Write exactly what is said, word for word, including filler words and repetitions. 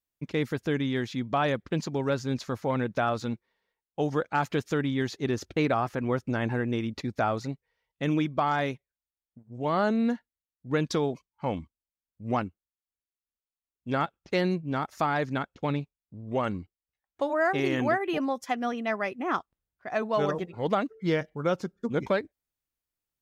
K for thirty years. You buy a principal residence for four hundred thousand. Over after thirty years, it is paid off and worth nine hundred eighty-two thousand. And we buy one rental home, one, not ten, not five, not twenty, one. But we're already, and, we're already a multimillionaire right now. Well, no, we're getting hold on. Yeah, we're not. To, Look like